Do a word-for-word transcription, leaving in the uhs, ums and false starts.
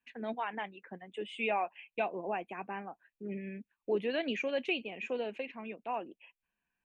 成的话，那你可能就需要要额外加班了。嗯，我觉得你说的这一点说的非常有道理。